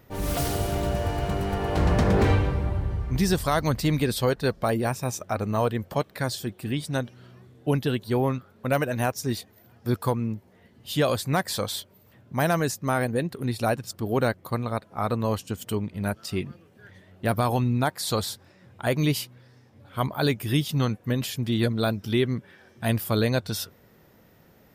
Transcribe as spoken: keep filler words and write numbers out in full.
Um diese Fragen und Themen geht es heute bei Yassas Adenauer, dem Podcast für Griechenland und die Region. Und damit ein herzlich willkommen hier aus Naxos. Mein Name ist Marian Wendt und ich leite das Büro der Konrad-Adenauer-Stiftung in Athen. Ja, warum Naxos? Eigentlich haben alle Griechen und Menschen, die hier im Land leben, ein verlängertes